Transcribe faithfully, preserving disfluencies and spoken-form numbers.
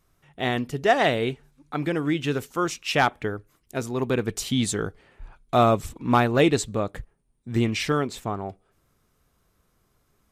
And today, I'm going to read you the first chapter as a little bit of a teaser of my latest book, The Insurance Funnel.